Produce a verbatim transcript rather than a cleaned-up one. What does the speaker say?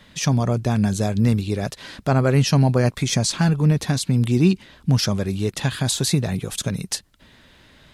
شما را در نظر نمیگیرد. بنابراین شما باید پیش از هر گونه تصمیم گیری مشاوره تخصصی دریافت کنید.